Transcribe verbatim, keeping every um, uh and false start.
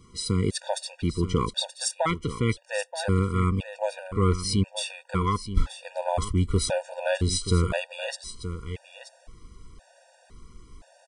say it's costing people jobs, despite the fact that uh, um, growth seems to go up in the last week or so for the latest uh, A B S.